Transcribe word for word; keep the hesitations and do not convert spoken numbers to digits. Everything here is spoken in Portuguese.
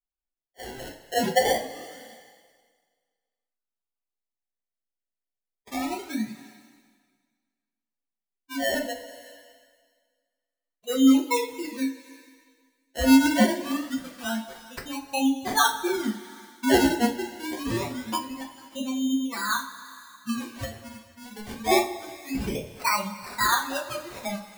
Eu não consigo. Eu não consigo. Eu não consigo. Eu não consigo.